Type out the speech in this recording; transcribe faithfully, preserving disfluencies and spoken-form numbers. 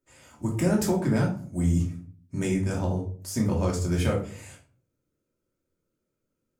We're going to talk about, we, me, the whole single host of the show,